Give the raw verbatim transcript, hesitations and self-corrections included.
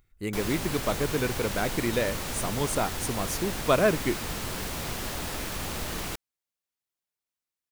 எங்க வீட்டுக்கு பக்கத்துல இருக்கிற பேக்கரில சமோசா சும்மா சூப்பரா இருக்கு.